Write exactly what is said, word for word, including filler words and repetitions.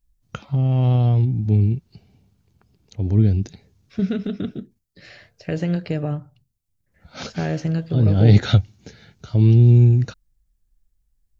카문, 아, 모르겠는데. 잘 생각해봐. 잘 아니, 아니, 생각해보라고. 감, 감,